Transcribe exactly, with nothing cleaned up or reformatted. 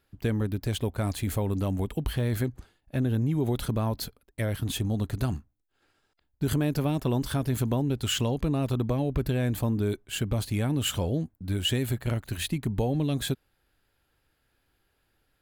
september de testlocatie Volendam wordt opgegeven en er een nieuwe wordt gebouwd ergens in Monnikendam. De gemeente Waterland gaat in verband met de sloop en later de bouw op het terrein van de Sebastianusschool de zeven karakteristieke bomen langs het